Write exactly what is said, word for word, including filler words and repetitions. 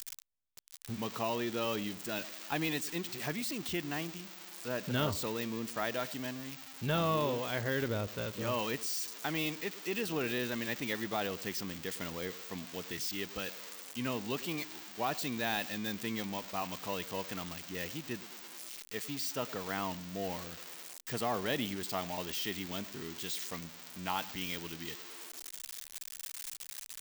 Macaulay, though, you've done. I mean, it's interesting. Have you seen Kid ninety? That no. uh, Soleil Moon Frye documentary? No, I heard about that. Though. Yo, it's. I mean, it it is what it is. I mean, I think everybody will take something different away from what they see it, but you know, looking, watching that, and then thinking about Macaulay Culkin, I'm like, yeah, he did. If he stuck around more, because already he was talking about all the shit he went through just from not being able to be a